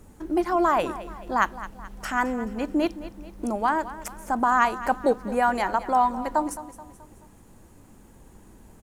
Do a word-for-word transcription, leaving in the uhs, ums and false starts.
ไม่เท่าไหร่หลักพันนิดๆหนูว่าสบายกระปุกเดียวเนี่ยรับรองไม่ต้อง